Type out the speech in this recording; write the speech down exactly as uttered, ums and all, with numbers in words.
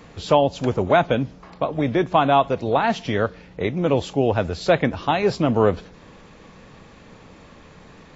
assaults with a weapon, but we did find out that last year, Ayden Middle School had the second highest number of